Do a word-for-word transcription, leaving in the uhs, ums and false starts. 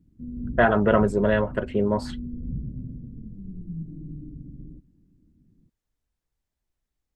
فعلا بيراميدز زمالية محترفين مصر.